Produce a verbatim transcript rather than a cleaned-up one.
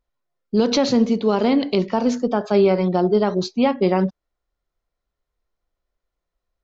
Lotsa sentitu arren, elkarrizketatzailearen galdera guztiak erantzun ditu.